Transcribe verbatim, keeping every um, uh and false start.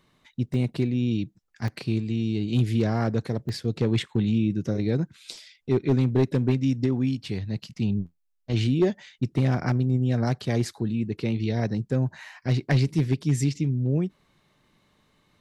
e tem aquele, aquele enviado, aquela pessoa que é o escolhido, tá ligado? Eu, eu lembrei também de The Witcher, né, que tem magia e tem a, a menininha lá que é a escolhida, que é a enviada. Então, a, a gente vê que existe muito